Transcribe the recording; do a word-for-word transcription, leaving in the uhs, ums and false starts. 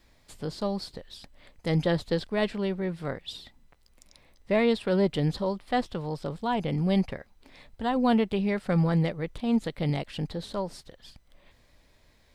the solstice, then just as gradually reverse. Various religions hold festivals of light in winter, but I wanted to hear from one that retains a connection to solstice.